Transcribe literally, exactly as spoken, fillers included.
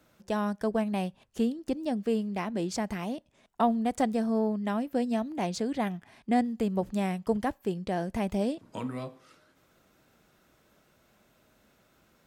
cho cơ quan này khiến chín nhân viên đã bị sa thải. Ông Netanyahu nói với nhóm đại sứ rằng nên tìm một nhà cung cấp viện trợ thay thế.